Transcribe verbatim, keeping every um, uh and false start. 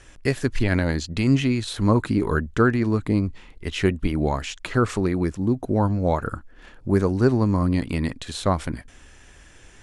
If the piano is dingy, smoky, or dirty looking, it should be washed carefully with lukewarm water, with a little ammonia in it to soften it.